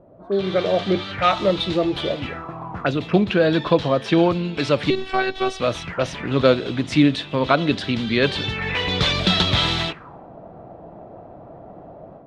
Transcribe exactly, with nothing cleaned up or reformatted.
um dann auch mit Partnern zusammenzuarbeiten. Also punktuelle Kooperation ist auf jeden Fall etwas, was, was sogar gezielt vorangetrieben wird.